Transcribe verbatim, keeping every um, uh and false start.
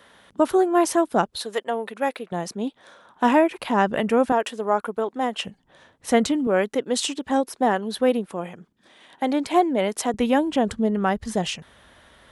Muffling myself up so that no one could recognize me, I hired a cab and drove out to the Rocker-built mansion, sent in word that Mister de Pelt's man was waiting for him, and in ten minutes had the young gentleman in my possession.